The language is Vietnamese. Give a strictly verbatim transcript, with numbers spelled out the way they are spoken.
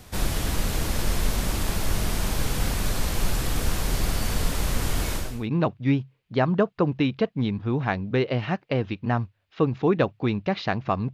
Nguyễn Ngọc Duy, Giám đốc Công ty Trách nhiệm hữu hạn bê e hát e Việt Nam, phân phối độc quyền các sản phẩm